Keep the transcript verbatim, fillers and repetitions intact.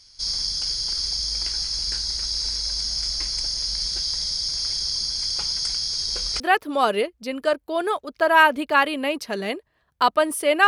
भरतद्रथ मौर्य, जिनकर कोनो उत्तराधिकारी नहि छलनि, अपन सेना